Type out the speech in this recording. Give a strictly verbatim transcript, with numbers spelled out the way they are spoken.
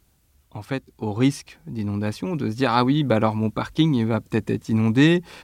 en fait, au risque d'inondation, de se dire « Ah oui, bah alors mon parking il va peut-être être inondé,